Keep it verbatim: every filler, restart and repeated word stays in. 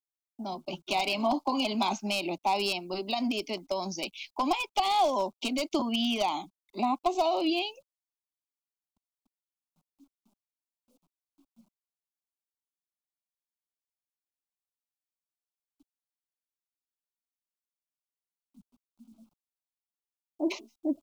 No, pues, ¿qué haremos con el masmelo? Está bien, voy blandito entonces. ¿Cómo has estado? ¿Qué es de tu vida? ¿La has pasado bien?